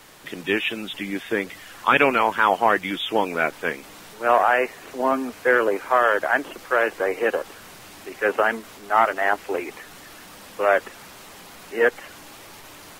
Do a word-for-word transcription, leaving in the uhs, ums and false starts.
conditions, do you think? I don't know how hard you swung that thing. Well, I swung fairly hard. I'm surprised I hit it because I'm not an athlete. But it